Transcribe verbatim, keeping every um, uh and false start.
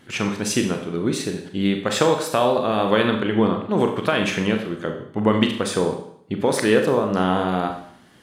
Причем их насильно оттуда выселили. И поселок стал э, военным полигоном. Ну, Воркута ничего нет, вы как бы побомбить поселок. И после этого на